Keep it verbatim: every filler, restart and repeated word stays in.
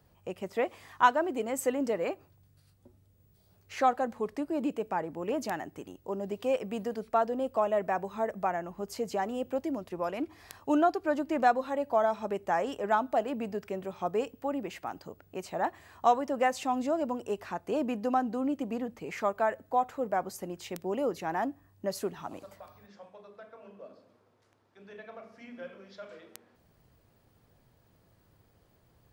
এক্ষেত্রে আগামী দিনে সিলিন্ডারে সরকার ভর্তুকি দিতে পারে বলে জানান তিনি। অন্যদিকে বিদ্যুৎ উৎপাদনে কয়লার ব্যবহার বাড়ানো হচ্ছে জানিয়ে প্রতিমন্ত্রী বলেন, উন্নত প্রযুক্তির ব্যবহারে করা হবে, তাই রামপালে বিদ্যুৎ কেন্দ্র হবে পরিবেশ বান্ধব। এছাড়া অবৈধ গ্যাস সংযোগ এবং এ খাতে বিদ্যমান দুর্নীতি বিরুদ্ধে সরকার কঠোর ব্যবস্থা নিচ্ছে বলেও জানান নসরুল হামিদ।